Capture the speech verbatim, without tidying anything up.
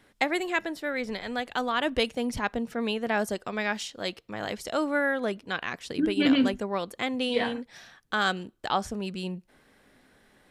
everything happens for a reason. And like a lot of big things happened for me that I was like, oh my gosh, like my life's over. Like not actually, but you know, like the world's ending. Yeah. Um, also me being